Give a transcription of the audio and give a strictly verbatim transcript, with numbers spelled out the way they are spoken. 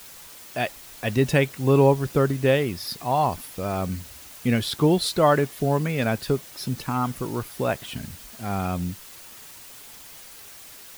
I, I did take a little over thirty days off. Um, you know, school started for me, and I took some time for reflection. Um,